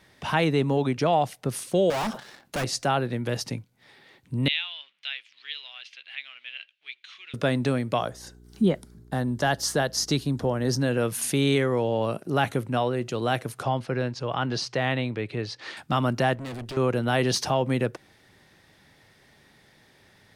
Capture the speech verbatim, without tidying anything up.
pay their mortgage off before they started investing. Now they've realised that, hang on a minute, we could have been doing both. Yeah. And that's that sticking point, isn't it, of fear or lack of knowledge or lack of confidence or understanding because mum and dad never do it and they just told me to.